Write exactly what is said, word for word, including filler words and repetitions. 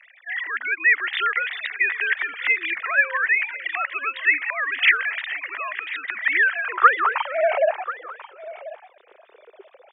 For good neighbor service is their continued priority. Washington State Farm Insurance, with offices at Butte and Gregory.